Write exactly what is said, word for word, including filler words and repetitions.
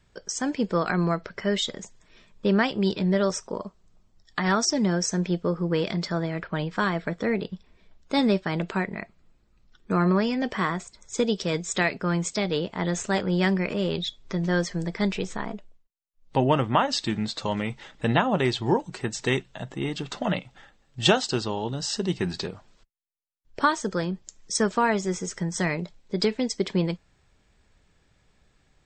Some people are more precocious. They might meet in middle school. I also know some people who wait until they are twenty-five or thirty. Then they find a partner. Normally in the past, city kids start going steady at a slightly younger age than those from the countryside. But one of my students told me that nowadays rural kids date at the age of twenty, just as old as city kids do. Possibly. So far as this is concerned, the difference between the